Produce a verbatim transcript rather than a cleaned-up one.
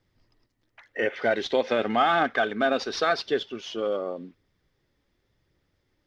Ευχαριστώ θερμά. Καλημέρα σε εσάς και στους